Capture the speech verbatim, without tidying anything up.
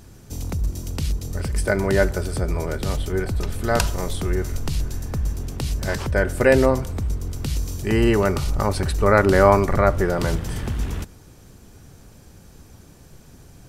Parece que están muy altas esas nubes. Vamos a subir estos flaps, vamos a subir, aquí está el freno. Y bueno, vamos a explorar León rápidamente.